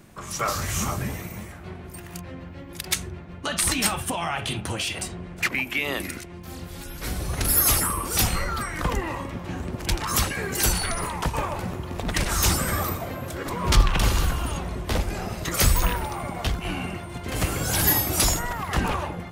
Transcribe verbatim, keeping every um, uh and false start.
Very funny. Let's see how far I can push it. Begin.